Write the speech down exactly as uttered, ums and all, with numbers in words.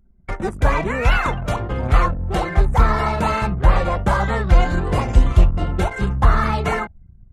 The spider out! Up in the sun and right above the moon.